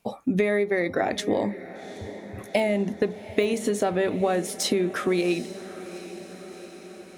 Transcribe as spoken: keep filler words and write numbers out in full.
very, very gradual. And the basis of it was to create